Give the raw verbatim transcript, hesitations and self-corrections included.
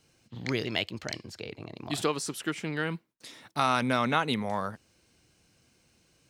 really making print and skating anymore. You still have a subscription, Graham? Uh, no, not anymore.